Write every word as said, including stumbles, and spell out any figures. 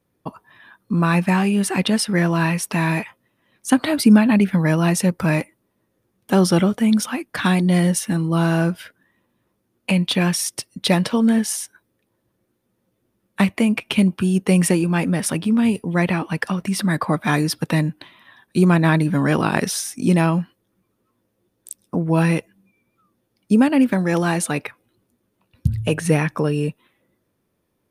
My values, I just realized that sometimes you might not even realize it, but those little things like kindness and love and just gentleness, I think can be things that you might miss. Like you might write out like, "Oh, these are my core values," but then you might not even realize, you know, what you might not even realize like exactly